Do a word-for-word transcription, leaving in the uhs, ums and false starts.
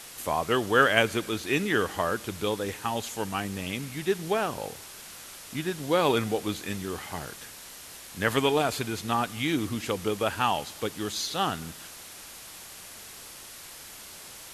Father, whereas it was in your heart to build a house for my name, you did well. You did well in what was in your heart. Nevertheless, it is not you who shall build the house, but your son